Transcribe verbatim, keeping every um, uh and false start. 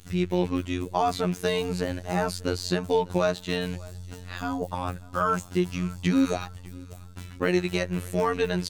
People who do awesome things and ask the simple question, how on earth did you do that? Ready to get informed and inspired?